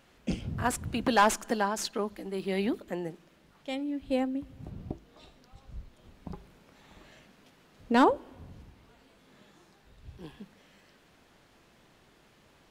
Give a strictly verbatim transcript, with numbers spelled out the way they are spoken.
Ask people, ask the last row, can they hear you? And then. Can you hear me? Now? Mm-hmm.